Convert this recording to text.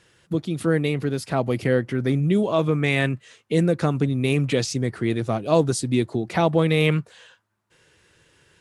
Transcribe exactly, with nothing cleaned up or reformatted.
looking for a name for this cowboy character. They knew of a man in the company named Jesse McCrea. They thought, oh, this would be a cool cowboy name.